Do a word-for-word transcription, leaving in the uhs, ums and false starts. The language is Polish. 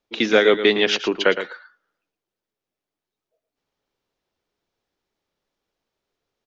za robienie sztuczek.